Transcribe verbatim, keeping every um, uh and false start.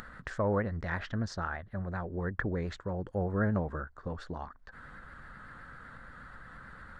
forward and dashed him aside, and without word to waste rolled over and over, close locked.